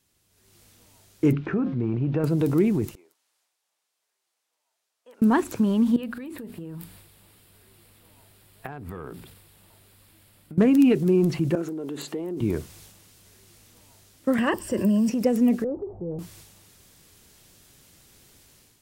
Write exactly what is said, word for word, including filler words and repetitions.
It could mean he doesn't agree with you. It must mean he agrees with you. Adverbs. Maybe it means he doesn't understand you. Perhaps it means he doesn't agree with you.